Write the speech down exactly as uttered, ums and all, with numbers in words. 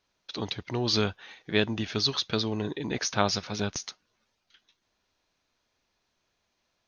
und Hypnose werden die Versuchspersonen in Ekstase versetzt.